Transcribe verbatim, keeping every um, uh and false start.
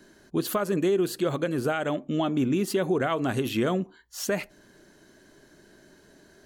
Os fazendeiros que organizaram uma milícia rural na região cercaram